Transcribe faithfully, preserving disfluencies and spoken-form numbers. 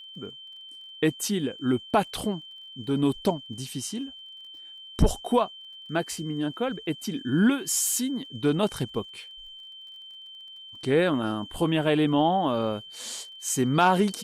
est-il le patron de nos temps difficiles? Pourquoi Maximilien Kolb est-il le signe de notre époque? Ok, on a un premier élément, euh, c'est Marie qui